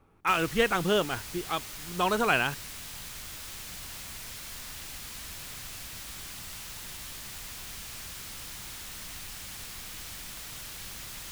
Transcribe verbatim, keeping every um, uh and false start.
อ่ะพี่ให้ตังค์เพิ่มอ่ะพี่เอาน้องได้เท่าไหร่นะ